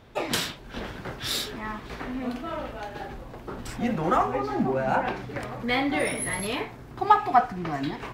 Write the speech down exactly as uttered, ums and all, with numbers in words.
이 노란 거는 뭐야? 맨다린 아니에요? 토마토 같은 거 아니야?